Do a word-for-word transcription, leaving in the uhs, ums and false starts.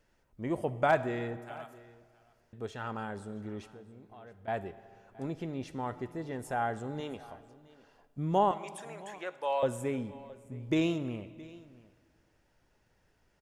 میگه خب بده طرف باشه هم ارزون گیرش بدیم. آره بده. اونی که نیش مارکته جنس ارزون نمیخواد. ما میتونیم توی بازه‌ای بین